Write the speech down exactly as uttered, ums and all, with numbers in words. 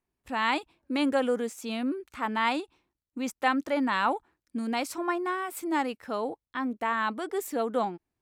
फ्राय मेंगलुरुसिम थानाय विस्टाड'म ट्रेनआव नुनाय समायना सिनारिखौ आं दाबो गोसोआव दं।